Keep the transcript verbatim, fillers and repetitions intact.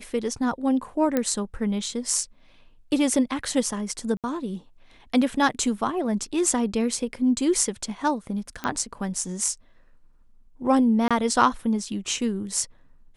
it is not one quarter so pernicious. It is an exercise to the body, and if not too violent, is, I dare say, conducive to health in its consequences. Run mad as often as you choose.